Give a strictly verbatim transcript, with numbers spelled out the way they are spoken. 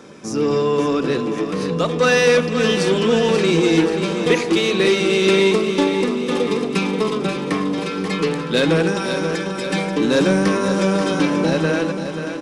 زول ده الطيف من ظنوني بيحكي لي لا لا لا لا لا لا لا